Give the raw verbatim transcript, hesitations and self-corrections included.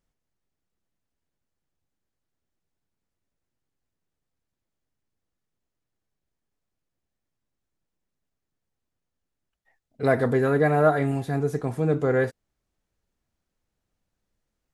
La capital de Canadá, hay mucha gente se confunde, pero es